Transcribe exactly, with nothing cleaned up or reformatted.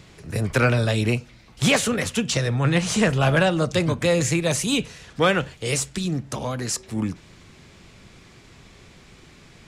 de entrar al aire. Y es un estuche de monerías, la verdad lo tengo que decir así. Bueno, es pintor, escultor.